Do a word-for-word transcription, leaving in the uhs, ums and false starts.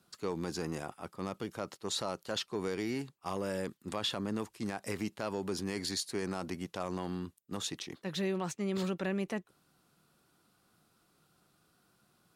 obmedzenia. Ako napríklad, to sa ťažko verí, ale vaša menovkyňa Evita vôbec neexistuje na digitálnom nosiči. Takže ju vlastne nemôžu premietať?